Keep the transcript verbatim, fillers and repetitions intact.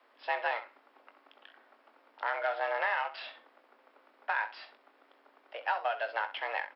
Same thing. Arm goes in and out, but the elbow does not turn there.